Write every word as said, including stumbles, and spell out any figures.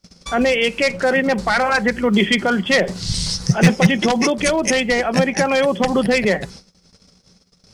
અને એક એક કરીને પાડવા જેટલું ડિફિકલ્ટ છે. અને પછી થોબડું કેવું થઈ જાય, અમેરિકાનું એવું થોબડું થઈ જાય.